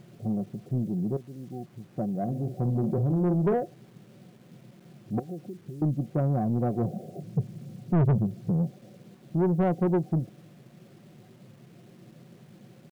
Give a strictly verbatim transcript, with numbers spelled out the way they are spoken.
장난치 등지 밀어드리고 비싼 양주 선물도 했는데 먹었고 좋은 직장이 아니라고 지금 생각해도